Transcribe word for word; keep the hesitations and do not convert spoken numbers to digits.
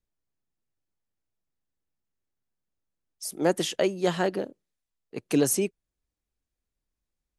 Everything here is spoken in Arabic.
سمعتش اي حاجه. الكلاسيك